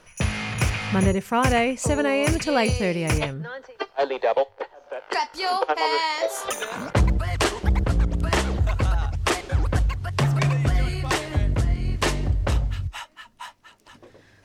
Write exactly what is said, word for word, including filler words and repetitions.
Monday to Friday, seven a m till eight thirty a m. Only double. Grab your hands.